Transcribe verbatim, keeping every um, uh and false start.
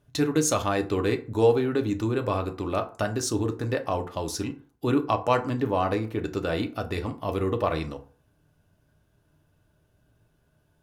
മറ്റൊരുടെ സഹായത്തോടെ ഗോവയുടെ വിദൂര ഭാഗത്തുള്ള തന്റെ സുഹൃത്തിന്റെ ഔട്ട്ഹൗസിൽ ഒരു അപ്പാർട്ട്മെന്റ് വാടകയ്ക്കെടുത്തതായി അദ്ദേഹം അവരോട് പറയുന്നു.